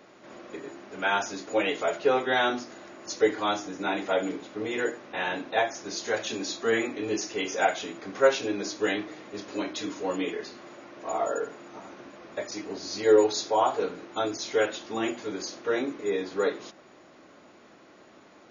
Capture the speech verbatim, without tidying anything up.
The mass is zero point eight five kilograms, the spring constant is ninety-five newtons per meter, and X, the stretch in the spring, in this case actually compression in the spring, is zero point two four meters. Our uh, X equals zero spot of unstretched length for the spring is right here.